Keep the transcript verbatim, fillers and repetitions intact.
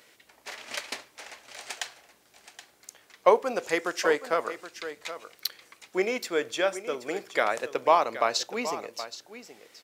Open the paper tray Open cover. The paper tray cover. We need to adjust need the to length adjust guide the at the bottom by squeezing, the bottom by squeezing it.